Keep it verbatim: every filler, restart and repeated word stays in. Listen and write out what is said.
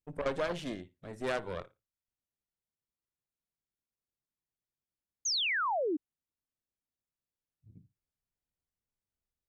não pode agir. Mas e agora?